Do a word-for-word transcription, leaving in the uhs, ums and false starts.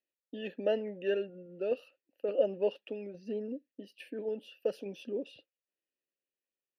Ihr mangelnder Verantwortungssinn ist für uns fassungslos.